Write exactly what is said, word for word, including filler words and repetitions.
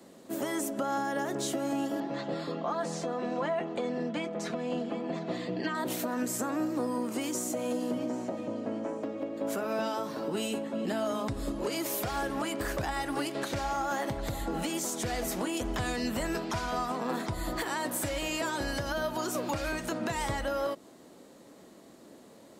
This but a dream, or somewhere in between, not from some movie scene. For all we know, we fought, we cried, we clawed. These stripes, we earned them all. I'd say our love was worth the battle.